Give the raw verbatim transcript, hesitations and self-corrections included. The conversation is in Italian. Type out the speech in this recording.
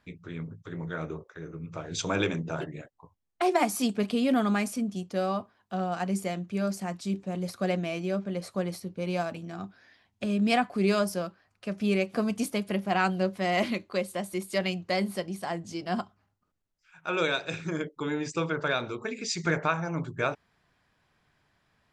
in primo, in primo grado, credo, mi pare. Insomma, elementari, ecco. Eh beh sì, perché io non ho mai sentito, uhm, ad esempio, saggi per le scuole medie o per le scuole superiori, no, e mi era curioso capire come ti stai preparando per questa sessione intensa di saggi, no? Allora, come mi sto preparando? Quelli che si preparano più che altro